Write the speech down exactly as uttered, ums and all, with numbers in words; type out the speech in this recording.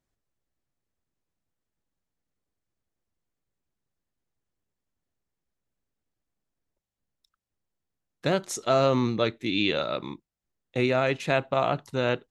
That's um like the um A I chatbot that